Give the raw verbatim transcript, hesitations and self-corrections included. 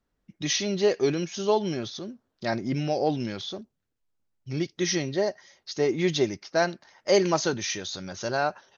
Düşünce ölümsüz olmuyorsun. Yani immo olmuyorsun. Lig düşünce işte yücelikten elmasa düşüyorsun mesela.